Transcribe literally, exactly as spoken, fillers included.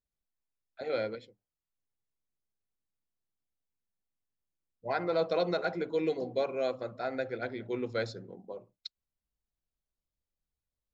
ايوه يا باشا. وعندنا لو طلبنا الاكل كله من بره، فانت عندك الاكل كله فاسد من بره.